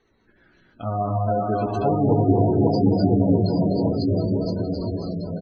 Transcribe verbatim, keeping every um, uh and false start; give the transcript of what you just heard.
Uh, there's a total of